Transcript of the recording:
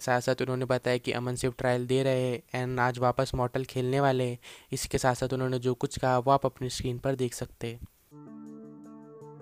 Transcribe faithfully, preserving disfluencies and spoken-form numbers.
साथ साथ उन्होंने बताया कि अमन सिर्फ ट्रायल दे रहे हैं एंड आज वापस मॉर्टल खेलने वाले हैं। इसके साथ साथ उन्होंने जो कुछ कहा वो आप अपनी स्क्रीन पर देख सकते हैं।